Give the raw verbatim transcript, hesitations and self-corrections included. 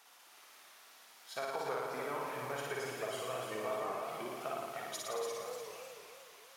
Se ha convertido en una especie de personas llevada y lucha en Estados Unidos.